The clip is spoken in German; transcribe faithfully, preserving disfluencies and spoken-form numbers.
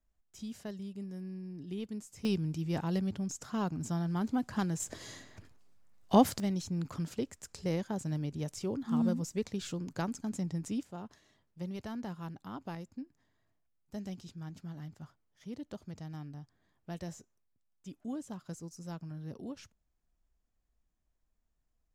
tiefer liegenden Lebensthemen, die wir alle mit uns tragen, sondern manchmal kann es oft, wenn ich einen Konflikt kläre, also eine Mediation habe, mhm. wo es wirklich schon ganz, ganz intensiv war, wenn wir dann daran arbeiten, dann denke ich manchmal einfach, redet doch miteinander, weil das die Ursache sozusagen oder der Ursprung